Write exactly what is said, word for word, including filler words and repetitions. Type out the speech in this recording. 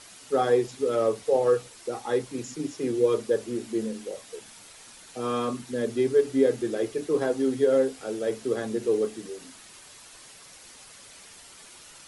Prize uh, for the I P C C work that he's been involved in. Um, now, David, we are delighted to have you here. I'd like to hand it over to you.